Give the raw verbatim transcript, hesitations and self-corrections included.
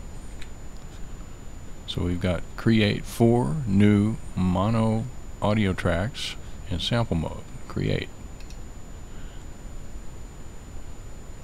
So we've got create four new mono audio tracks in sample mode. Create.